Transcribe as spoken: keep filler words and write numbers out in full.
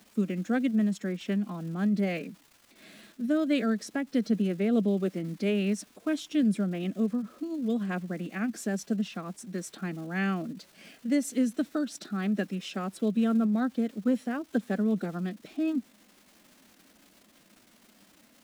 Food and Drug Administration on Monday. Though they are expected to be available within days, questions remain over who will have ready access to the shots this time around. This is the first time that these shots will be on the market without the federal government paying